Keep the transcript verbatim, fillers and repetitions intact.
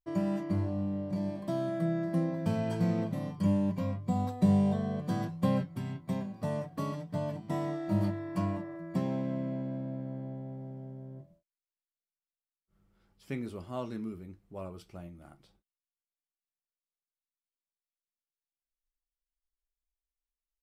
His fingers were hardly moving while I was playing that.